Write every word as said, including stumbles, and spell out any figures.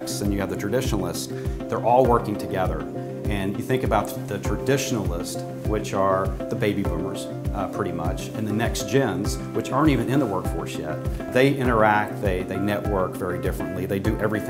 and you have the traditionalists, they're all working together. And you think about the traditionalists, which are the baby boomers, uh, pretty much, and the next gens, which aren't even in the workforce yet. They interact, they, they network very differently, they do everything